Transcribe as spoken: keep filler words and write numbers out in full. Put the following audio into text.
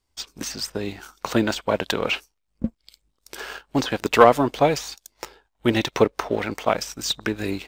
This is the cleanest way to do it. Once we have the driver in place, we need to put a port in place. This would be the